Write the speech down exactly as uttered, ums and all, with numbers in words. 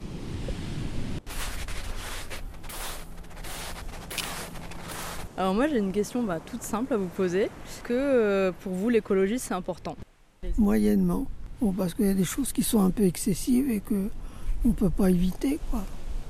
Alors moi j'ai une question bah, toute simple à vous poser. Est-ce que euh, pour vous l'écologie c'est important? Moyennement, bon, parce qu'il y a des choses qui sont un peu excessives et qu'on ne peut pas éviter, quoi.